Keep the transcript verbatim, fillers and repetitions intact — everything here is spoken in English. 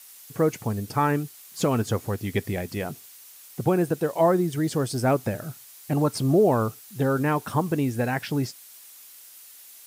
approach, point in time, so on and so forth. You get the idea. The point is that there are these resources out there. And what's more, there are now companies that actually